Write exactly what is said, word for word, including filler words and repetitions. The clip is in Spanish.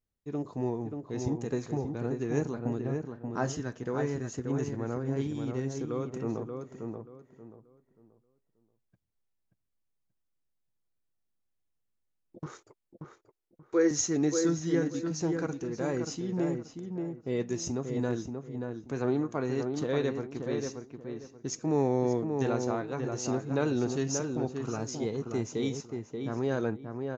Dieron como ese interés, como ganas de verla, como ya, ah, sí, la quiero ver, ese fin de semana voy a ir, esto, lo otro, no. Pues en estos días vi que está en cartelera de cine, eh, Destino Final. Pues a mí me parece chévere porque pues es como de la saga Destino Final, no sé, es como por las siete, seis, ya muy adelante.